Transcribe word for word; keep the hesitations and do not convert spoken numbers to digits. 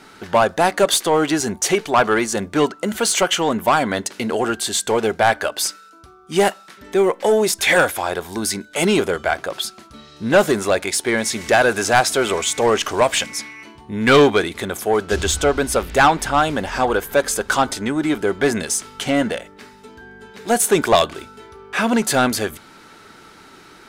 buy backup storages and tape libraries, and build infrastructural environment in order to store their backups. Yet, they were always terrified of losing any of their backups. Nothing's like experiencing data disasters or storage corruptions. Nobody can afford the disturbance of downtime and how it affects the continuity of their business, can they? Let's think loudly. How many times have